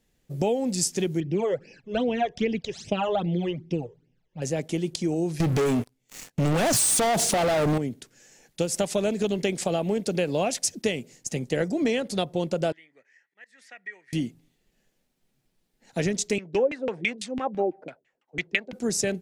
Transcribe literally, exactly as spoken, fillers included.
Bom distribuidor não é aquele que fala muito, mas é aquele que ouve bem. Não é só falar muito. Então você está falando que eu não tenho que falar muito? Né? Lógico que você tem. Você tem que ter argumento na ponta da língua. Mas e o saber ouvir? A gente tem dois ouvidos e uma boca. oitenta por cento